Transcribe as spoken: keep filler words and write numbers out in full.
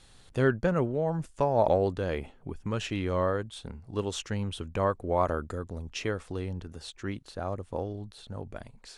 There had been a warm thaw all day, with mushy yards and little streams of dark water gurgling cheerfully into the streets out of old snowbanks.